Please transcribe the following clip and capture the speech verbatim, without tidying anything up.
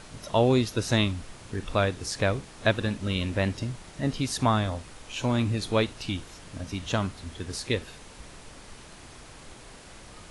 "It's always the same," replied the scout, evidently inventing, and he smiled, showing his white teeth as he jumped into the skiff.